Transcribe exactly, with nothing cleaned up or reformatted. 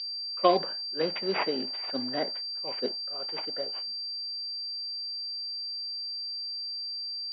Cobb later received some net profit participation.